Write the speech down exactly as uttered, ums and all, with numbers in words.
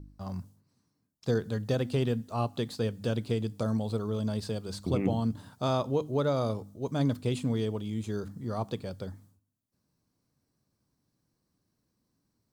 Um, they're they're dedicated optics. They have dedicated thermals that are really nice. They have this clip on. Mm-hmm. Uh, what what uh what magnification were you able to use your your optic at there?